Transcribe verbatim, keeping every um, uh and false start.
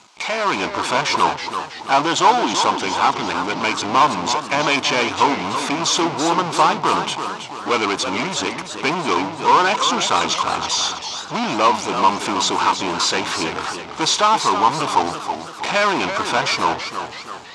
caring and professional, and there's always something happening that makes Mum's M H A home feel so warm and vibrant, whether it's music, bingo, or an exercise class. We love that Mum feels so happy and safe here. The staff are wonderful, caring and professional.